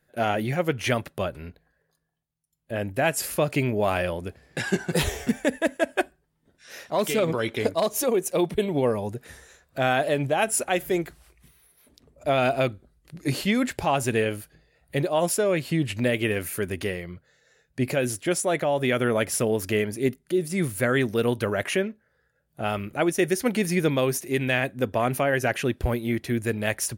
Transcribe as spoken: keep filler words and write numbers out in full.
uh, you have a jump button. And that's fucking wild. Also, game breaking. Also, it's open world. Uh, and that's, I think, uh, a, a huge positive and also a huge negative for the game. Because just like all the other like Souls games, it gives you very little direction. Um, I would say this one gives you the most in that the bonfires actually point you to the next